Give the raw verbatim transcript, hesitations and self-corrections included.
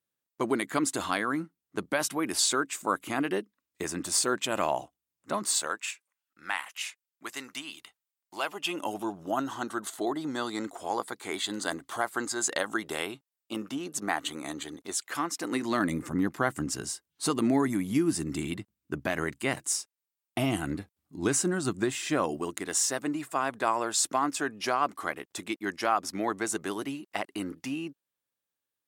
But when it comes to hiring, the best way to search for a candidate isn't to search at all. Don't search. Match with Indeed. Leveraging over one hundred forty million qualifications and preferences every day, Indeed's matching engine is constantly learning from your preferences. So the more you use Indeed, the better it gets. And listeners of this show will get a seventy-five dollars sponsored job credit to get your jobs more visibility at Indeed.